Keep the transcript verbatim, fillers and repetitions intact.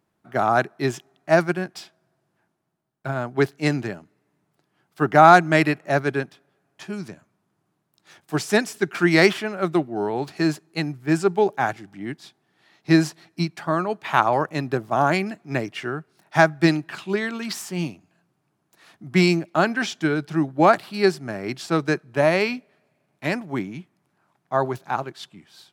God is evident uh, within them, for God made it evident to them. For since the creation of the world, his invisible attributes, his eternal power and divine nature have been clearly seen, being understood through what he has made, so that they and we are without excuse.